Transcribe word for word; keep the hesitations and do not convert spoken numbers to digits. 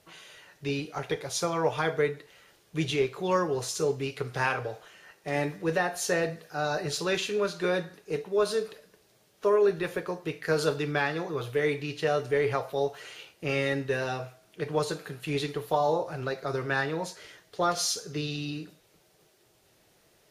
the Arctic Acelero Hybrid V G A cooler will still be compatible. And with that said, uh, installation was good. It wasn't thoroughly difficult because of the manual. It was very detailed, very helpful, and uh, it wasn't confusing to follow, unlike other manuals. Plus, the